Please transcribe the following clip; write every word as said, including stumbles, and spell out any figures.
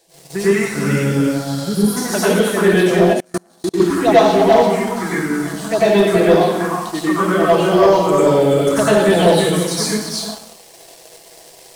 C'est euh, cet événement, et plus largement, vu que très bien événement, qui est quand même largement très intéressant.